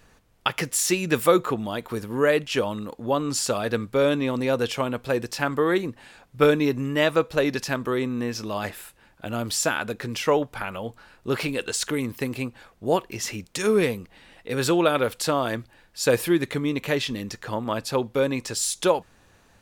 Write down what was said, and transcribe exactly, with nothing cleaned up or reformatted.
I could see the vocal mic with Reg on one side and Bernie on the other trying to play the tambourine. Bernie had never played a tambourine in his life, and I'm sat at the control panel looking at the screen thinking, what is he doing? It was all out of time, so through the communication intercom I told Bernie to stop.